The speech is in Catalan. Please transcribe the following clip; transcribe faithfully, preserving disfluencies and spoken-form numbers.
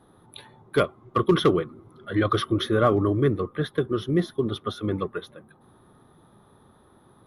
Que, per consegüent, allò que es considerava un augment del préstec no és més que un desplaçament del préstec.